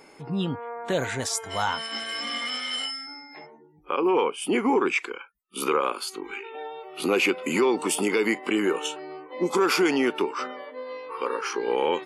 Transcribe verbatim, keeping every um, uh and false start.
днем торжества. Алло, Снегурочка, здравствуй. Значит, елку снеговик привез. Украшения тоже. Хорошо.